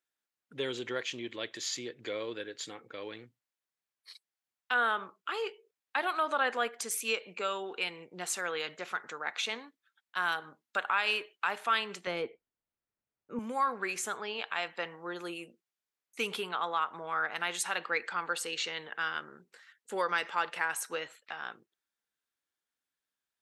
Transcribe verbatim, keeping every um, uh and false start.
there's a direction you'd like to see it go that it's not going? Um, I I don't know that I'd like to see it go in necessarily a different direction. Um, but I I find that more recently I've been really thinking a lot more, and I just had a great conversation um, for my podcast with um,